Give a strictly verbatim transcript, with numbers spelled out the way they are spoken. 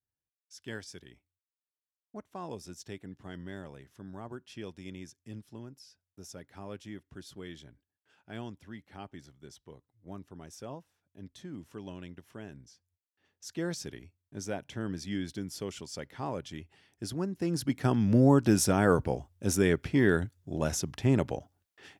Scarcity. What follows is taken primarily from Robert Cialdini's Influence, The Psychology of Persuasion. I own three copies of this book, one for myself and two for loaning to friends. Scarcity, as that term is used in social psychology, is when things become more desirable as they appear less obtainable.